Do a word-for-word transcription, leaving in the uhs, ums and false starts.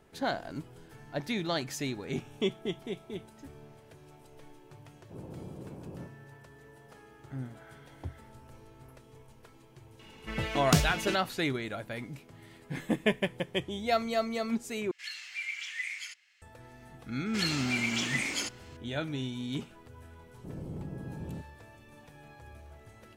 turn. I do like seaweed. Alright, that's enough seaweed, I think. Yum, yum, yum, seaweed. Mmm. Yummy.